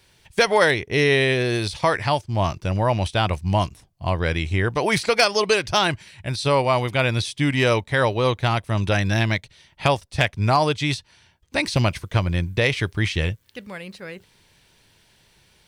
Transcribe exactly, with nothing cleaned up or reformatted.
February is Heart Health Month, and we're almost out of month already here, but we've still got a little bit of time. And so uh, we've got in the studio Carol Wilcock from Dynamic Health Technologies. Thanks so much for coming in today. Sure appreciate it. Good morning, Troy.